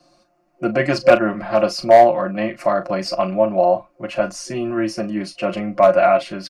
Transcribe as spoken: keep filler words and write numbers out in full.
The biggest bedroom had a small ornate fireplace on one wall, which had seen recent use judging by the ashes